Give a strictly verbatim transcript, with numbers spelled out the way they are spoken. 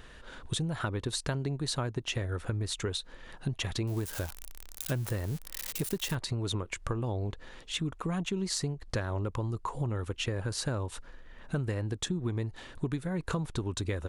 was in the habit of standing beside the chair of her mistress and chatting with her, and then, if the chatting was much prolonged, she would gradually sink down upon the corner of a chair herself, and then the two women would be very comfortable together,